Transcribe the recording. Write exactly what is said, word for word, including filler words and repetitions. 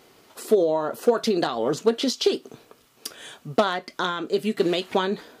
for fourteen dollars, which is cheap. But um, if you can make one